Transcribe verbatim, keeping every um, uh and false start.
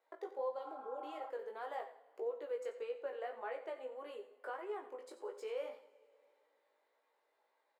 போகாம மூடியே இருக்கிறதுனால போட்டு வச்ச பேப்பர்ல மழை தண்ணி ஊறி கரையான் புடிச்சு போச்சே.